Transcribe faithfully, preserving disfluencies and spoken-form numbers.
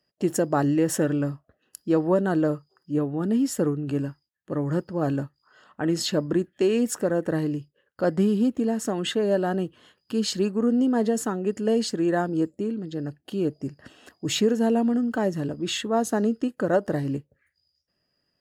तिचं बाल्य सरलं, यौवन आलं, यौवनही सरून गेलं, प्रौढत्व आलं आणि शबरी तेच करत राहिली. कधीही तिला संशय आला नाही की श्रीगुरूंनी माझ्या सांगितलं आहे श्रीराम येतील म्हणजे नक्की येतील. उशीर झाला म्हणून काय झालं, विश्वासाने ती करत राहिली.